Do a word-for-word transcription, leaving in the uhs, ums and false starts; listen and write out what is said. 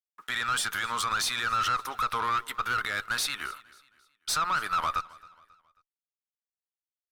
Переносит вину за насилие на жертву, которую и подвергает насилию. Сама виновата.